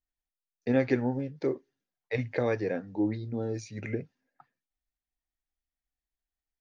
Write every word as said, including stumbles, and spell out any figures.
En aquel momento, el caballerango vino a decirle